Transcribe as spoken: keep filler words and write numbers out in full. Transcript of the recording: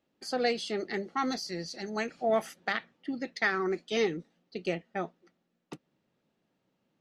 Isolation and promises and went off back to the town again to get help.